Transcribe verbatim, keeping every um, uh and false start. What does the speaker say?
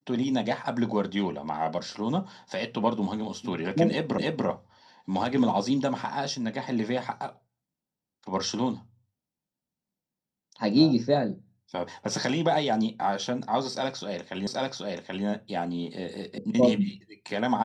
ليه نجاح قبل جوارديولا مع برشلونة، فإيتو برضه مهاجم أسطوري، لكن إبرا إبرا المهاجم العظيم ده ما حققش النجاح اللي فيها حققه في برشلونة. حقيقي فعلا. بس خليني بقى يعني عشان عاوز اسالك سؤال خليني اسالك سؤال خلينا يعني ننهي الكلام